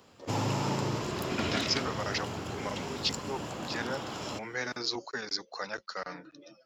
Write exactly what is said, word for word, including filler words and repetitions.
ndetse babasha kuguma mu kigo kugera mu mpera z'ukwezi kwa nyakanga